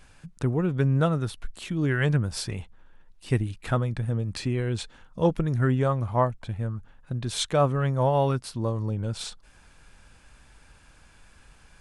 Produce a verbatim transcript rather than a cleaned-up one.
There would have been none of this peculiar intimacy. Kitty coming to him in tears, opening her young heart to him, and discovering all its loneliness.